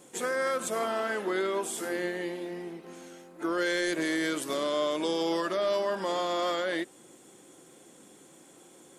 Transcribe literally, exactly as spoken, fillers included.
Says I will sing, great is the Lord our might.